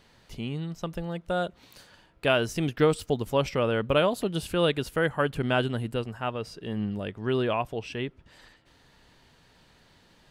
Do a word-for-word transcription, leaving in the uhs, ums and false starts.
fifteen, something like that. Guys, it seems gross to full the flush draw there, but I also just feel like it's very hard to imagine that he doesn't have us in like really awful shape.